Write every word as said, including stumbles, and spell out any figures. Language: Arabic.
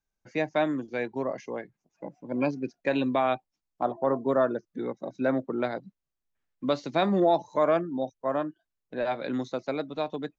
فيها فاهم زي جرأة شوية. ف- فالناس بتتكلم بقى على حوار الجرأة اللي في في أفلامه كلها دي. بس فاهم مؤخرا مؤخرا المسلسلات بتاعته